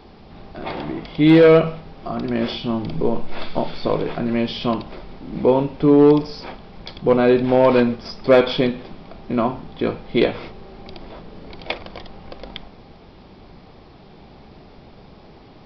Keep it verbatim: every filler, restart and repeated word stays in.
and here animation bone oh sorry animation bone tools, bone edit mode, and stretch it, you know, just here.